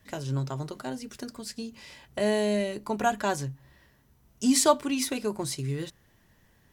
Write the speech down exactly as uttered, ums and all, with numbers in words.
casas não estavam tão caras e, portanto, consegui uh, comprar casa. E só por isso é que eu consigo viver.